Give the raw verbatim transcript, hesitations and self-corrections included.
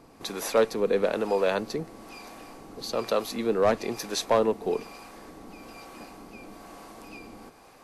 to the throat of whatever animal they're hunting, or sometimes even right into the spinal cord.